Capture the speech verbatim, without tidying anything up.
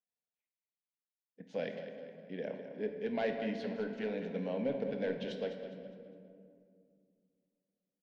It's like, you know, it, it might be some hurt feelings in the moment, but then they're just like